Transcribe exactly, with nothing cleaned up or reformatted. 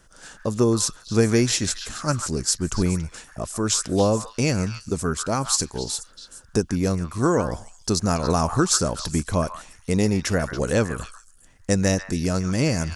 of those vivacious conflicts between a first love and the first obstacles, that the young girl does not allow herself to be caught in any trap whatever, and that the young man